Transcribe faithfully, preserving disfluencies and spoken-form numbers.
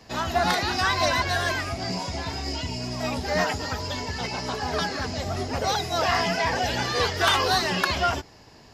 Ada lagi, ada, ada lagi. Oke.